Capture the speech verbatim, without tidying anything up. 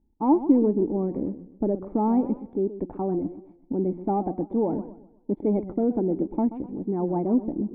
All here was in order, but a cry escaped the colonists when they saw that the door, which they had closed on their departure, was now wide open.